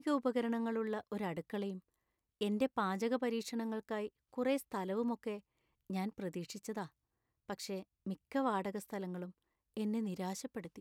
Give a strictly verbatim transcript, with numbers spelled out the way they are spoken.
ആധുനിക ഉപകരണങ്ങളുള്ള ഒരു അടുക്കളയും എൻറെ പാചക പരീക്ഷണങ്ങൾക്കായി കുറെ സ്ഥലവുമൊക്കെ ഞാൻ പ്രതീക്ഷിച്ചതാ, പക്ഷേ മിക്ക വാടകസ്ഥലങ്ങളും എന്നെ നിരാശപ്പെടുത്തി.